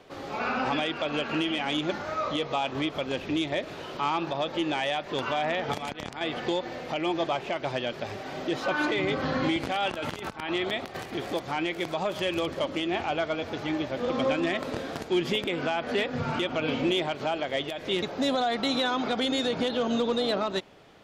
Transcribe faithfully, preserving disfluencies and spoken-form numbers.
हमारी प्रदर्शनी में आई है। ये बारहवीं प्रदर्शनी है। आम बहुत ही नायाब तोहफा है। हमारे यहाँ इसको फलों का बादशाह कहा जाता है। ये सबसे मीठा लजीज खाने में, इसको खाने के बहुत से लोग शौकीन हैं। अलग अलग किस्म की सब्जी पसंद है, उसी के हिसाब से ये प्रदर्शनी हर साल लगाई जाती है। इतनी वैरायटी के आम कभी नहीं देखे जो हम लोगों ने यहाँ देखे।